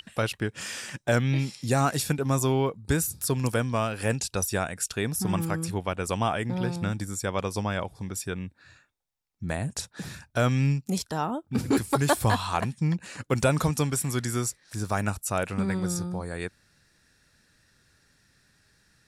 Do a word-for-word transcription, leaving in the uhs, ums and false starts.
Beispiel. Ähm, ja, ich finde immer so, bis zum November rennt das Jahr extrem. So, man mhm. fragt sich, wo war der Sommer eigentlich? Mhm. Ne? Dieses Jahr war der Sommer ja auch so ein bisschen mad. Ähm, nicht da? Nicht vorhanden. Und dann kommt so ein bisschen so dieses, diese Weihnachtszeit und dann mhm. denkt man sich so, boah, ja, jetzt